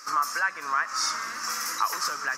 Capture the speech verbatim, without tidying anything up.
My blagging rights, I also blag